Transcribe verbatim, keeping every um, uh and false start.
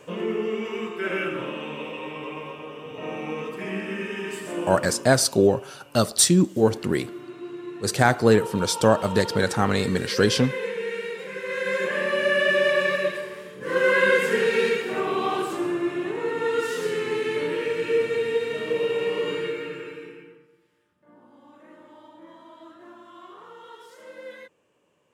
R S S score of two or three was calculated from the start of the Expanded Autonomy Administration.